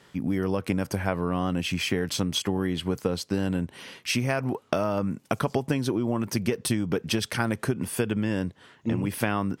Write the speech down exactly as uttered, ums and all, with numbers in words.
We were lucky enough to have her on, and she shared some stories with us then. And she had um, a couple of things that we wanted to get to, but just kind of couldn't fit them in. And mm-hmm. we found